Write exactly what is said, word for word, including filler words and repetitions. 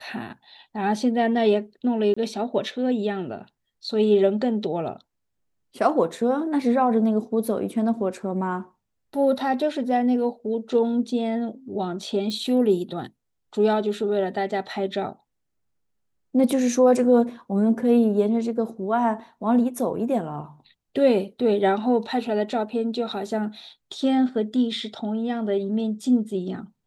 看，然后现在那也弄了一个小火车一样的，所以人更多了。小火车，那是绕着那个湖走一圈的火车吗？不，它就是在那个湖中间往前修了一段，主要就是为了大家拍照。那就是说，这个我们可以沿着这个湖岸往里走一点了。对对，然后拍出来的照片就好像天和地是同一样的一面镜子一样。